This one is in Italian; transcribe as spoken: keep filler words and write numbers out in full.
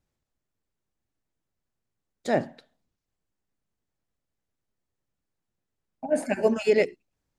certo. Basta come dire,